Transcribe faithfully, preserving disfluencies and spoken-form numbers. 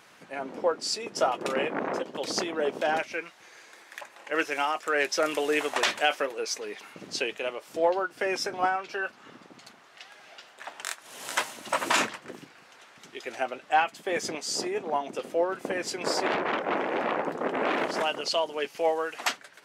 and port seats operate in typical Sea Ray fashion. Everything operates unbelievably effortlessly. So you can have a forward-facing lounger. You can have an aft-facing seat along with a forward-facing seat. Slide this all the way forward.